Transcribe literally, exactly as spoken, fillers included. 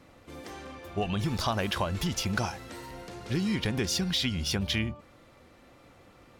我们用它来传递情感，人与人的相识与相知。